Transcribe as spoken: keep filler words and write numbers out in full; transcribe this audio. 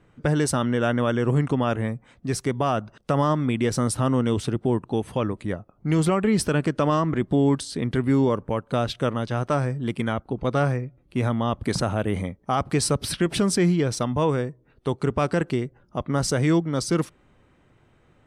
पहले सामने लाने वाले रोहिन कुमार हैं, जिसके बाद तमाम मीडिया संस्थानों ने उस रिपोर्ट को फॉलो किया। न्यूज़ लॉन्ड्री इस तरह के तमाम रिपोर्ट्स, इंटरव्यू और पॉडकास्ट करना चाहता है, लेकिन आपको पता है कि हम आपके सहारे हैं। आपके सब्सक्रिप्शन से ही यह संभव है, तो कृपा करके अपना सहयोग न सिर्फ